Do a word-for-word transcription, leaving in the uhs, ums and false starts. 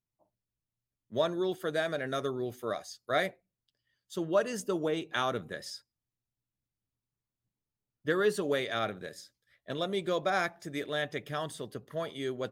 One rule for them and another rule for us, right? So what is the way out of this? There is a way out of this. And let me go back to the Atlantic Council to point you what